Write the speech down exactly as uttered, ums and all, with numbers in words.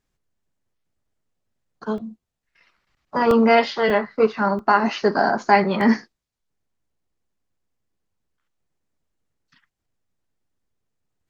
嗯，那应该是非常巴适的三年。